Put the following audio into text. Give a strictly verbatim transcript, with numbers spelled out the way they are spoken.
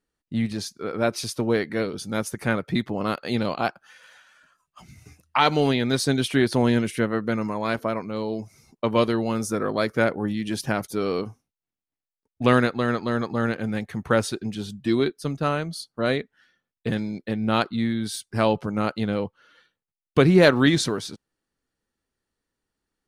You just, that's just the way it goes. And that's the kind of people. And I, you know, I, I'm only in this industry. It's the only industry I've ever been in my life. I don't know of other ones that are like that, where you just have to learn it, learn it, learn it, learn it, and then compress it and just do it sometimes. Right. And, and not use help or not, you know, but he had resources.